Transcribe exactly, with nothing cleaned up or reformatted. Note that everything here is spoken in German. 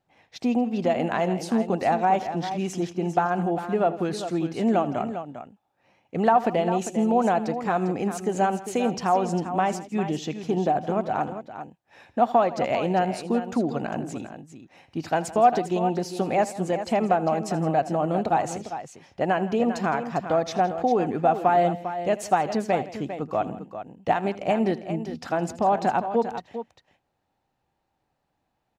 stiegen wieder in einen Zug und erreichten schließlich den Bahnhof Liverpool Street in London. Im Laufe der nächsten Monate kamen insgesamt zehntausend meist jüdische Kinder dort an. Noch heute erinnern Skulpturen an sie. Die Transporte gingen bis zum ersten September neunzehnhundertneununddreißig. Denn an dem Tag hat Deutschland Polen überfallen, der Zweite Weltkrieg begonnen. Damit endeten die Transporte abrupt.